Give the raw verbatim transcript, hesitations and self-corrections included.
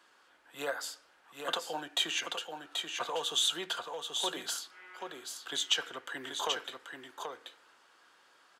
Yes, yes. Not only t-shirt, not only t-shirt, but also sweater, but also hoodies, hoodies. Please check the printing quality. Check the printing quality.